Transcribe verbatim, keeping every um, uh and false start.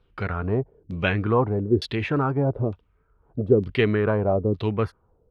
کرانے Bangalore railway station آ گیا تھا، جبکہ میرا ارادہ تو بس